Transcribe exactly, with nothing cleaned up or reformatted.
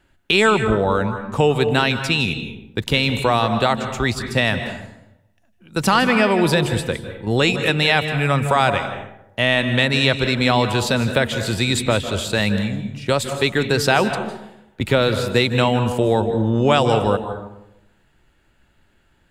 airborne COVID nineteen that came from Doctor Theresa Tam. The timing of it was interesting. Late in the afternoon on Friday, and many epidemiologists and infectious disease specialists saying, you just figured this out? Because they've known for well over